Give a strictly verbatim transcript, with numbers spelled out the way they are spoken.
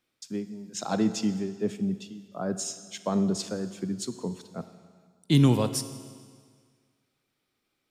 Deswegen das Additive definitiv als spannendes Feld für die Zukunft. Ja. Innovation.